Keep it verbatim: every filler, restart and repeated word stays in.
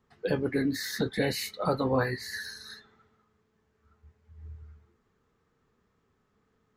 Evidence suggests otherwise.